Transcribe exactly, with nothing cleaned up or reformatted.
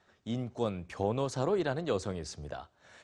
인권 변호사로 일하는 여성이 있습니다.